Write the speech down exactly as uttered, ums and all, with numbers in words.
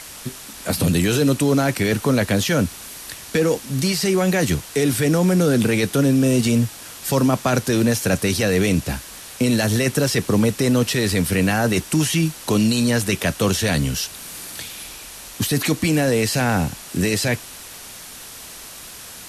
Hasta donde yo sé no tuvo nada que ver con la canción. Pero dice Iván Gallo, el fenómeno del reggaetón en Medellín forma parte de una estrategia de venta. En las letras se promete noche desenfrenada de tusi con niñas de catorce años. ¿Usted qué opina de esa, de esa